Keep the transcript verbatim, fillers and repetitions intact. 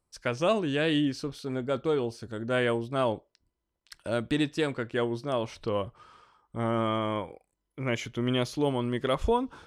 сказал. Я и, собственно, готовился, когда я узнал, э, перед тем, как я узнал, что, э, значит, у меня сломан микрофон,